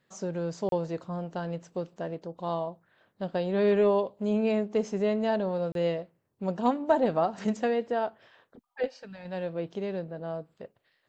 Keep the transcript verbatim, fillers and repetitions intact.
する掃除簡単に作ったりとか、なんかいろいろ人間って自然にあるもので、まあ、頑張れば、めちゃめちゃプロフェッショナルになれば生きれるんだなって